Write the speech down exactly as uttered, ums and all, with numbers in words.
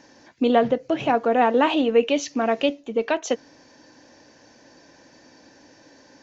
Millal teeb Põhja-Korea lähi- või keskmaa rakettide katset